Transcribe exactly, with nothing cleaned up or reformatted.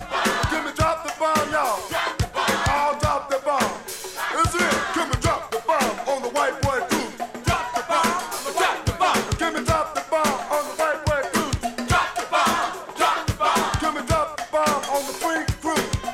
Can we drop the bomb, y'all? I'll drop the bomb. Is it? Can we drop the bomb on the white boy dude? Drop the bomb, drop the bomb. Can we drop the bomb on the white boy dude? Drop the bomb, drop the bomb. Can we drop the bomb on the freak crew?